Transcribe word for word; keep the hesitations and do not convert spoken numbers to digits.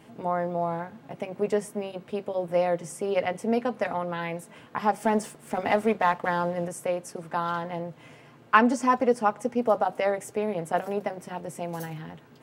more and more. I think we just need people there to see it and to make up their own minds. I have friends from every background in the States who've gone, and I'm just happy to talk to people about their experience. I don't need them to have the same one I had.